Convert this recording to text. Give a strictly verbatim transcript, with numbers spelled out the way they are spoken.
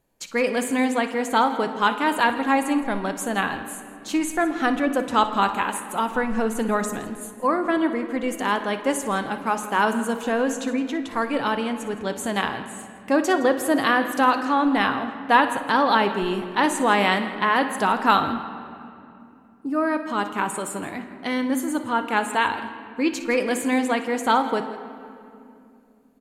to great listeners like yourself with podcast advertising from Libsyn Ads. Choose from hundreds of top podcasts offering host endorsements, or run a reproduced ad like this one across thousands of shows to reach your target audience with Libsyn Ads. Go to libsyn ads dot com now. That's L I B S Y N ads dot com. You're a podcast listener, and this is a podcast ad. Reach great listeners like yourself with